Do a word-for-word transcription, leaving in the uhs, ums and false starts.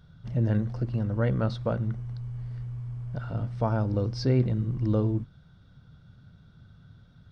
and then clicking on the right mouse button, uh, File, Load State, and load